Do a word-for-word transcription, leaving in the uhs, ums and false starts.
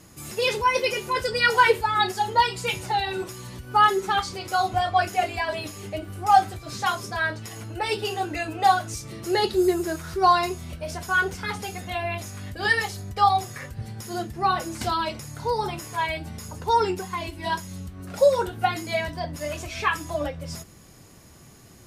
He is waving in front of the away fans and makes it two. Fantastic goal there by Dele Alli in front of the south stand, making them go nuts, making them go crying. It's a fantastic appearance. Lewis Dunk for the Brighton side, appalling playing, appalling behaviour, poor defending. It's a shambolic display.